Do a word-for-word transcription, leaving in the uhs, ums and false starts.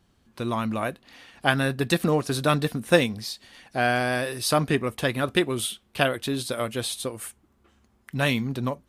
the limelight, and uh, the different authors have done different things. Uh, some people have taken other people's characters that are just sort of named and not